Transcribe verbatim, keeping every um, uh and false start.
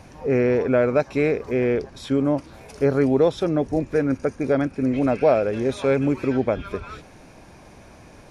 eh, la verdad es que eh, si uno es riguroso no cumplen en prácticamente ninguna cuadra y eso es muy preocupante.